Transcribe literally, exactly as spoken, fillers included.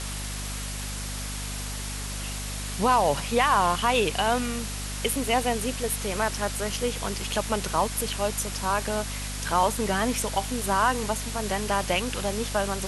Wow, ja, hi. Ähm, ist ein sehr sensibles Thema tatsächlich und ich glaube, man traut sich heutzutage draußen gar nicht so offen sagen, was man denn da denkt oder nicht, weil man so